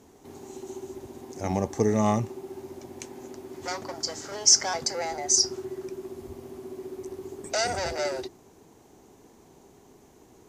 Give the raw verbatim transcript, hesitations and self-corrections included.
And I'm going to put it on. Welcome to Free Sky Tyrannus. Angler mode.